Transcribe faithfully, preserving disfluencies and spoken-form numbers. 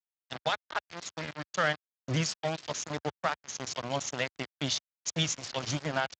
And what happens when you return these unforeseeable practices on non-selective fish species or juvenile